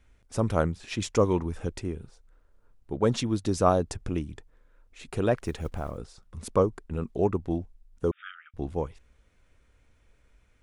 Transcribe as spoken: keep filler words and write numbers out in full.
Sometimes she struggled with her tears, but when she was desired to plead, she collected her powers and spoke in an audible, though variable voice.